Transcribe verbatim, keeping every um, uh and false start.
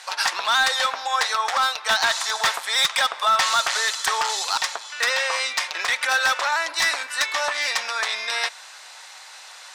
Mayo moyo wanga ati wafika pa mapeto. Hey, ndikala bwanji nziko lino ine.